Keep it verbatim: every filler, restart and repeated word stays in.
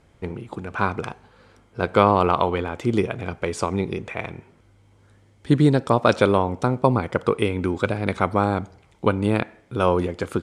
ยังมีคุณภาพละแล้วก็เราเอาเวลาที่เหลือนะครับไปซ้อมอย่างอื่นแทนพี่ๆนักกอล์ฟอาจจะลองตั้งเป้าหมายกับตัวเองดูก็ได้นะครับว่าวันนี้เราอยากจะฝึก